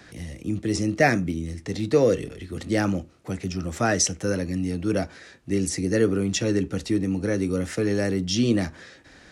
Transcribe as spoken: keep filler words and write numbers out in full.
eh, impresentabili nel territorio. Ricordiamo, qualche giorno fa è saltata la candidatura del segretario provinciale del Partito Democratico Raffaele La Regina,